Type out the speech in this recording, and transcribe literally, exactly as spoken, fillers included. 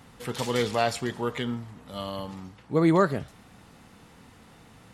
For a couple of days last week working. Um, Where were you working?